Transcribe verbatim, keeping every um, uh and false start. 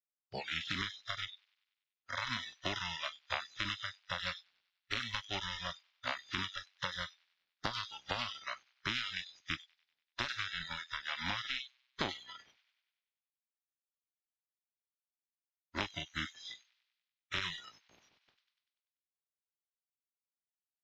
Poliisiystäni, Raamuporolla tanssilusettaja, Ennaporolla tanssilusettaja, Paavo Vaara, pianisti, terveydenhoitaja Mari, tuomari. Luku yksi. Elämä.